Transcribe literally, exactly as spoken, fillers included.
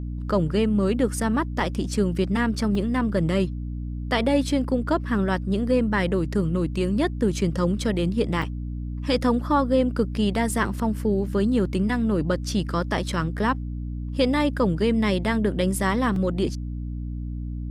cổng game mới được ra mắt tại thị trường Việt Nam trong những năm gần đây. Tại đây chuyên cung cấp hàng loạt những game bài đổi thưởng nổi tiếng nhất từ truyền thống cho đến hiện đại. Hệ thống kho game cực kỳ đa dạng phong phú với nhiều tính năng nổi bật chỉ có tại Choáng Club. Hiện nay cổng game này đang được đánh giá là một địa